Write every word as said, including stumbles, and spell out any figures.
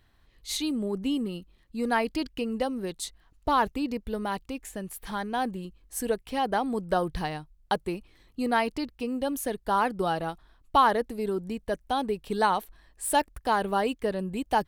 ਸ਼੍ਰੀ ਮੋਦੀ ਨੇ United Kingdom ਵਿੱਚ ਭਾਰਤੀ diplomatic ਸੰਸਥਾਨਾਂ ਦੀ ਸੁਰੱਖਿਆ ਦਾ ਮੁੱਦਾ ਉਠਾਇਆ ਅਤੇ ਯੂਨਾਈਟਿਡ ਕਿੰਗਡਮ ਸਰਕਾਰ ਦੁਆਰਾ ਭਾਰਤ ਵਿਰੋਧੀ ਤੱਤਾਂ ਦੇ ਖਿਲਾਫ ਸਖ਼ਤ ਕਾਰਵਾਈ ਕਰਨ ਦੀ ਤਾਕੀਦ ਕੀਤੀ।